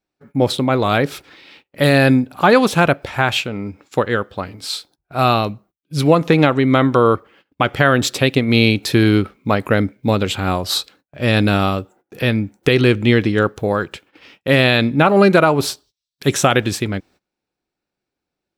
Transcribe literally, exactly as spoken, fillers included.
most of my life. And I always had a passion for airplanes. Uh, there's one thing I remember my parents taking me to my grandmother's house, and uh, and they lived near the airport. And not only that I was excited to see my